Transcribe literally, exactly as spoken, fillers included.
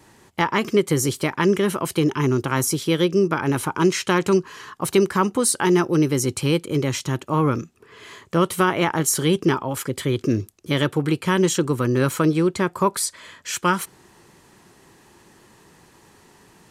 ereignete sich der Angriff auf den einunddreißigjährigen bei einer Veranstaltung auf dem Campus einer Universität in der Stadt Orem. Dort war er als Redner aufgetreten. Der republikanische Gouverneur von Utah, Cox, sprach